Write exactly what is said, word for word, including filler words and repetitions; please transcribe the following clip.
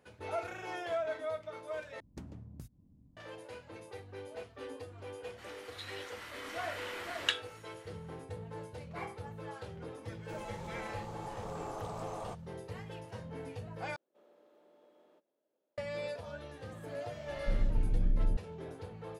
¡Arriba, que va para afuera!